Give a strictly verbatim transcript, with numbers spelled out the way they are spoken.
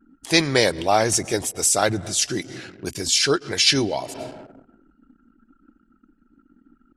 thin man lies against the side of the street with his shirt and a shoe off.